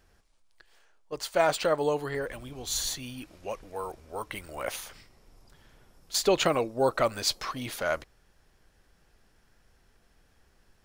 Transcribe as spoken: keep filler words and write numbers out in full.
Let's fast travel over here and we will see what we're working with. Still trying to work on this prefab.